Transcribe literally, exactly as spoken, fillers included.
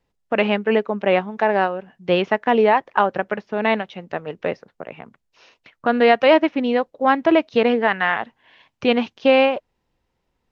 Por ejemplo, le comprarías un cargador de esa calidad a otra persona en ochenta mil pesos, por ejemplo. Cuando ya te hayas definido cuánto le quieres ganar, tienes que